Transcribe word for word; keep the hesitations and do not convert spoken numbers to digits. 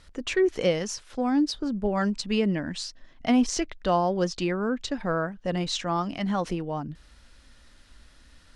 The truth is, Florence was born to be a nurse, and a sick doll was dearer to her than a strong and healthy one.